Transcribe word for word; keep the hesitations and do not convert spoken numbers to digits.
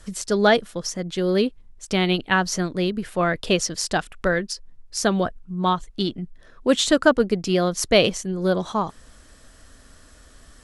"It's delightful," said Julie, standing absently before a case of stuffed birds, somewhat moth-eaten, which took up a good deal of space in the little hall.